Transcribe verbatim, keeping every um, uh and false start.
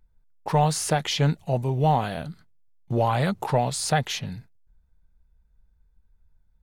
Cross-section of a wire. Wire cross-section.